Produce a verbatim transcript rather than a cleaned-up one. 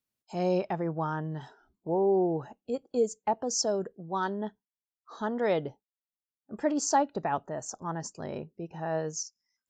Hey everyone. Whoa, it is episode one hundred. I'm pretty psyched about this, honestly, because